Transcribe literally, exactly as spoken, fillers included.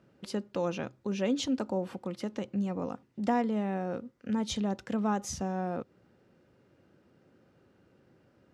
тоже. У женщин такого факультета не было. Далее начали открываться